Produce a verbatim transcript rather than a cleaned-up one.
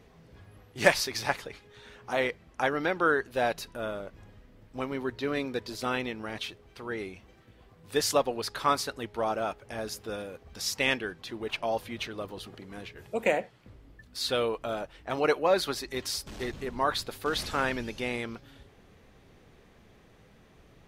Yes, exactly. I I remember that uh, when we were doing the design in Ratchet three, this level was constantly brought up as the, the standard to which all future levels would be measured. Okay. So, uh, and what it was was it's it, it marks the first time in the game